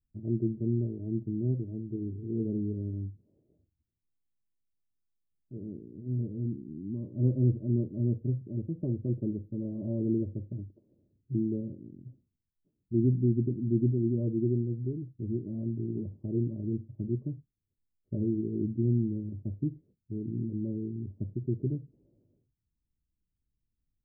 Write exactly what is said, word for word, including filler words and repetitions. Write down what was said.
عنده الجنة وعنده النار وعنده يقدر ي- ما- أنا أنا أنا أنا اتفرجت أنا اتفرجت على المسلسل، بس أنا اه ده اللي بيحصل فعلا. ال- بيجيب بيجيب بيجيب بيجيب آه بيجيب الناس دول، وبيبقى عنده حريم قاعدين في حديقة، فيديهم حشيش، ولما يحششوا كده